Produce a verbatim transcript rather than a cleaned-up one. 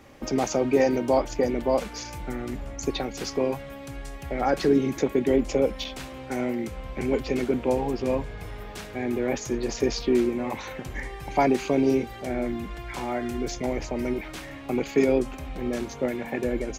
to myself, get in the box, get in the box. Um, it's a chance to score. Uh, actually, he took a great touch um, and whipped in a good ball as well. And the rest is just history, you know. I find it funny um, how I'm the smallest on the on the field, and then scoring a header against